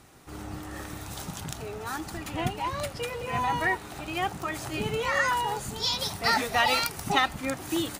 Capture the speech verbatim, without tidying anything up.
Hang on, sweetie. Hang okay? on, Julia. Remember? Giddy up, horsey. Giddy up. Giddy up. And you gotta tap your feet.